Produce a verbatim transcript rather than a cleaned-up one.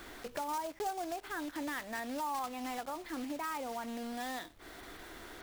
ก้อยเครื่องมันไม่พังขนาดนั้นหรอกยังไงเราก็ต้องทำให้ได้เดี๋ยววันนึงอะ